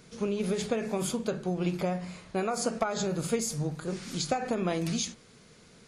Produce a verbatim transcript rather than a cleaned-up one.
Disponíveis para consulta pública na nossa página do Facebook e está também disponível